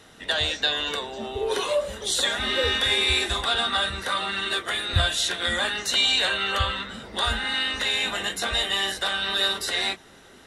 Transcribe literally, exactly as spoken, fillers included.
I don't know. Soon may the wellerman come to bring us sugar and tea and rum. One day when the tonguing is done, we'll take